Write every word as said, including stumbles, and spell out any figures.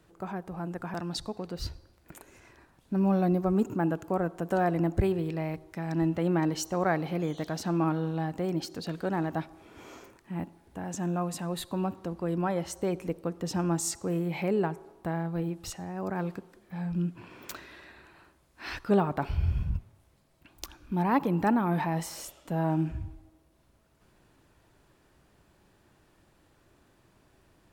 kahe tuhande kahe armas kogudus. No mul on juba mitmendat korda tõeline privileeg nende imeliste orelihelidega samal teenistusel kõneleda. Et see on lausa uskumatu, kui majesteetlikult ja samas kui hellalt võib see orel kõlada. Ma räägin täna ühest